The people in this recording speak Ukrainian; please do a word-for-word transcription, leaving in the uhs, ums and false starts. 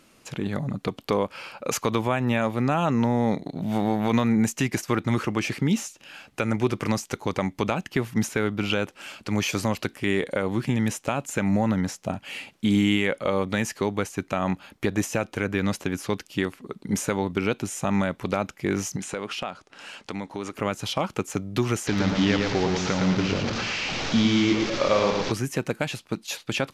регіону. Тобто складування вина, ну, воно не стільки створить нових робочих місць та не буде приносити такого там податків в місцевий бюджет, тому що, знову ж таки, вугільні міста – це мономіста. І в Донецькій області там п'ятдесят-дев'яносто відсотків місцевого бюджету – це саме податки з місцевих шахт. Тому, коли закривається шахта, це дуже сильно б'є по місцевому бюджету. І е, позиція така, що спочатку